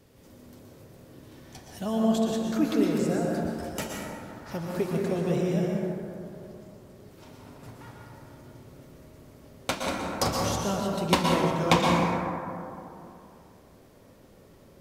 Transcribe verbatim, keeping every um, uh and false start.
And almost as quickly as that, let's have a quick look over here. Starting to get those going.